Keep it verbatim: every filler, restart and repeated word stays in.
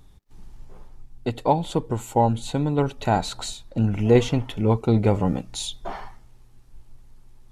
It also performs similar tasks in relation to local governments.